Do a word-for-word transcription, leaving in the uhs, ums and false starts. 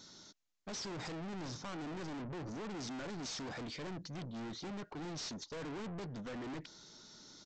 Asewḥel n imeẓfan-nniḍen n ugdur yezmer ad isewḥel kra n tvidyutin akked ansebter web ad d-banen akka.